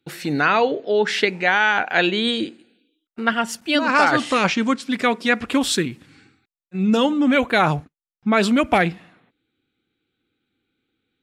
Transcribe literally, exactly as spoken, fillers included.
no final ou chegar ali na raspinha na do tacho? Na raspa do tacho. E vou te explicar o que é porque eu sei. Não no meu carro, mas o meu pai.